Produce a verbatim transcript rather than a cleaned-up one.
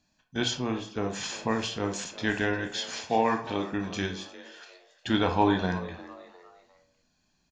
This was the first of Theoderic's four pilgrimages to the Holy Land.